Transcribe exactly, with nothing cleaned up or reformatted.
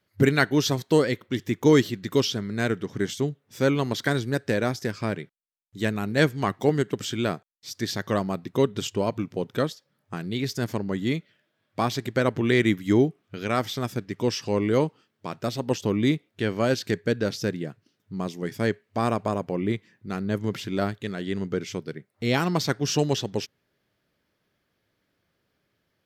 Πριν ακούσεις αυτό εκπληκτικό ηχητικό σεμινάριο του Χρήστου, θέλω να μας κάνεις μια τεράστια χάρη. Για να ανέβουμε ακόμη πιο ψηλά στις ακροαματικότητες του Apple Podcast, ανοίγεις την εφαρμογή, πας εκεί πέρα που λέει review, γράφεις ένα θετικό σχόλιο, πατάς αποστολή και βάζεις και πέντε αστέρια. Μας βοηθάει πάρα πάρα πολύ να ανέβουμε ψηλά και να γίνουμε περισσότεροι. Εάν μας ακούς όμως από